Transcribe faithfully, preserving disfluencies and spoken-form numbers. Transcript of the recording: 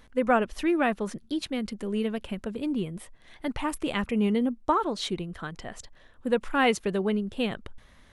They brought up three rifles and each man took the lead of a camp of Indians and passed the afternoon in a bottle shooting contest, with a prize for the winning camp.